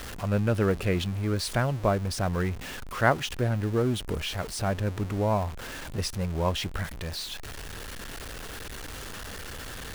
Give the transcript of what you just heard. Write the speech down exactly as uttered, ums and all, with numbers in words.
On another occasion he was found by Miss Amory crouched behind a rose bush outside her boudoir, listening while she practised.